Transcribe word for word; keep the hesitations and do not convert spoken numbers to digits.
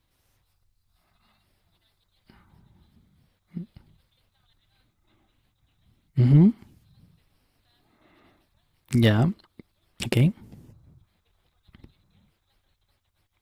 Ujú. Ya, ok.